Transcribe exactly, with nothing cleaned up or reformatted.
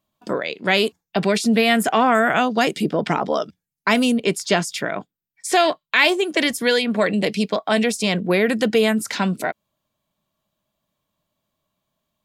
operate, right? Abortion bans are a white people problem. I mean, it's just true. So I think that it's really important that people understand, where did the bans come from?